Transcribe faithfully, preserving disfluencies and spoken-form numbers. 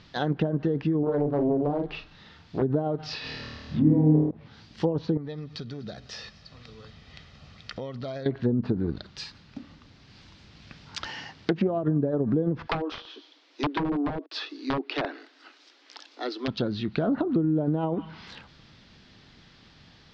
and can take you wherever you like without you forcing them to do that or direct them to do that. If you are in the aeroplane, of course, you do what you can, as much as you can. Alhamdulillah, now